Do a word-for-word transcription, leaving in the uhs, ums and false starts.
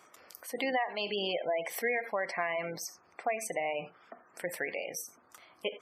So do that maybe like three or four times, twice a day, for three days. It